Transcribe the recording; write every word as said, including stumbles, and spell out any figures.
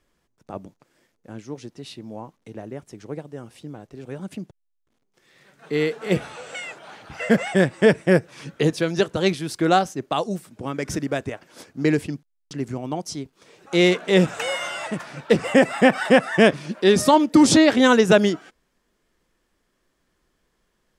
C'est pas bon. Et un jour, j'étais chez moi et l'alerte, c'est que je regardais un film à la télé. Je regardais un film. Et, et... et tu vas me dire, Tariq, jusque-là, c'est pas ouf pour un mec célibataire. Mais le film, je l'ai vu en entier. Et, et... et sans me toucher, rien, les amis.